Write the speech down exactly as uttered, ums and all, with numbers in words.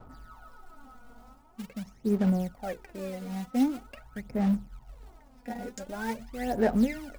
You can see them all quite clearly, I think. We can go the light here, little moon